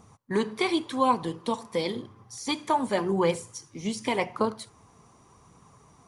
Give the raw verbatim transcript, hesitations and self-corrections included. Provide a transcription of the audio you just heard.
Le territoire de Tortel s'étend vers l'ouest jusqu'à la côte.